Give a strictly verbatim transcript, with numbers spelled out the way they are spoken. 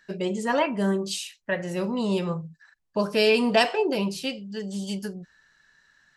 Foi bem deselegante, para dizer o mínimo. Porque independente de, de- de-